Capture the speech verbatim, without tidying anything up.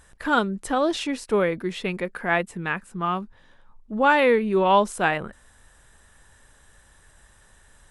"Come, tell us your story," Grushenka cried to Maximov. "Why are you all silent?"